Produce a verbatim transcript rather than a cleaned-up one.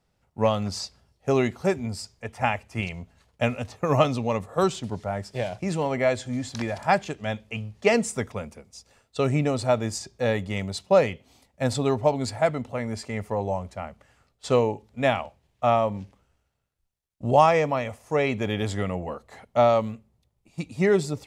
runs Hillary Clinton's attack team and runs one of her super PACs. Yeah. He's one of the guys who used to be the hatchet man against the Clintons. So he knows how this uh, game is played. And so the Republicans have been playing this game for a long time. So now, um, why am I afraid that it is going to work? Um, he, here's the